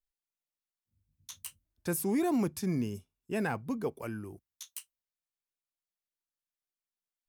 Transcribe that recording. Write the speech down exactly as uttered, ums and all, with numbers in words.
Taswirar mutum ne yana buga ƙwallo.